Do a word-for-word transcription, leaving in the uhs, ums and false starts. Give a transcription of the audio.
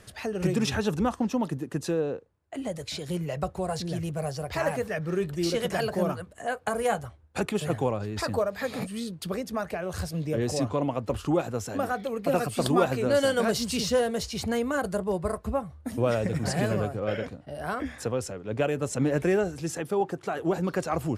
بحال الرجبي كديروا شي حاجه في دماغكم نتوما كت لا داكشي غير لعبه كره كيليبراج راك بحال كتلعب الرجبي ولا كتلعب الكره الرياضه بحال كيفاش بحال الكره هي بحال الكره بحال كتبغي تماركي على الخصم ديال الكره هي الكره ما غضربش الواحد اصاحبي ما غضربش الواحد لا لا لا ما شتيش ما شتيش نيمار ضربوه بالركبه فوالا هذاك مسكين هذاك هذاك سي فري صعيب كاع رياضه صعيبه هذه اللي صعيب فيها هو كتطلع واحد ما كتعرفوش